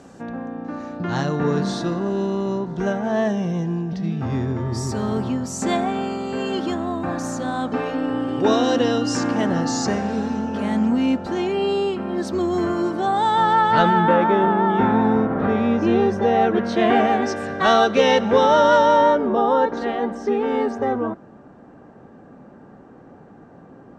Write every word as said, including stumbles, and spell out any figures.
I was so blind to you. So you say you're sorry. What else can I say? Can we please move on? I'm begging you, please, is there a chance I'll get one more chance? Is there a